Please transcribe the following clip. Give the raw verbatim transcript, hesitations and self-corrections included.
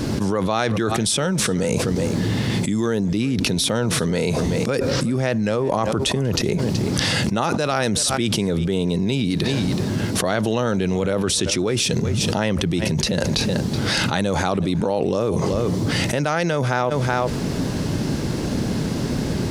revived your concern for me. For me. You were indeed concerned for me, but you had no opportunity. Not that I am speaking of being in need, for I have learned in whatever situation I am to be content. I know how to be brought low, and I know how...